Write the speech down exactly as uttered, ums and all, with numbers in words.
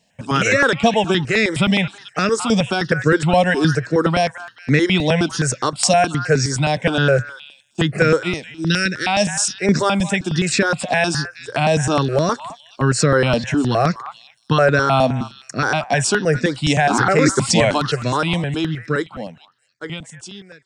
He had a couple big games. I mean, honestly, the fact that Bridgewater is the quarterback maybe limits his upside because he's not going to take the not as inclined to take the deep shots as as uh, Luck or sorry, uh, Drew Lock. But um, I, I certainly think he has a case to see a bunch of volume and maybe break one against a team that.